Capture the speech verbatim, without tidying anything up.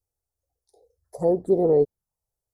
Code generation